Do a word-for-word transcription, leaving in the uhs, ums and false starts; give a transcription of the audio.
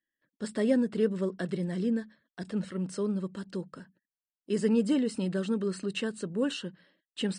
Постоянно требовал адреналина от информационного потока. И за неделю с ней должно было случаться больше, чем с